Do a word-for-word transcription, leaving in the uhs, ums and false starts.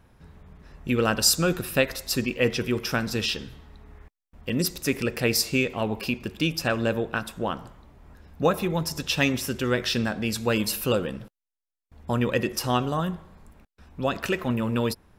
You will add a smoke effect to the edge of your transition. In this particular case here, I will keep the detail level at one. What if you wanted to change the direction that these waves flow in? On your edit timeline, right click on your noise